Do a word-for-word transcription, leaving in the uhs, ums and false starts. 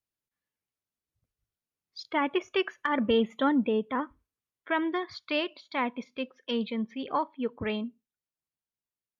Statistics are based on data from the State Statistics Agency of Ukraine.